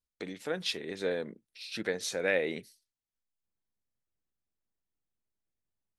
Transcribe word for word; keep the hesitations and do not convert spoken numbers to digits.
Per il francese ci penserei.